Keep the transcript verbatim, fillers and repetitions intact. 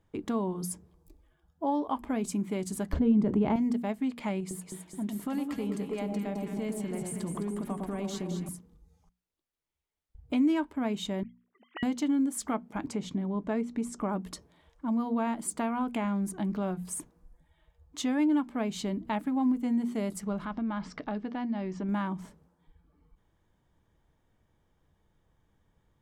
doors. All operating theatres are cleaned at the end of every case and fully cleaned at the end of every theatre list or group of operations. In the operation, the surgeon and the scrub practitioner will both be scrubbed and will wear sterile gowns and gloves. During an operation, everyone within the theatre will have a mask over their nose and mouth.